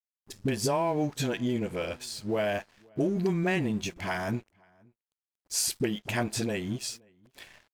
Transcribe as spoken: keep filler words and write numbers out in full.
bizarre alternate universe where all the men in Japan speak Cantonese,